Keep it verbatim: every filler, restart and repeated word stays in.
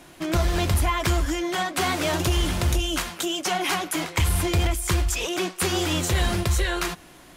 몸을 타고 흘러다녀 기, 기, 기절할 듯 아슬아슬 찌릿찌릿 춤, 춤